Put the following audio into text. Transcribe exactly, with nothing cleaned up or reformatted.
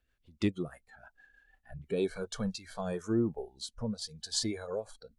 He did like her, and gave her twenty-five roubles, promising to see her often.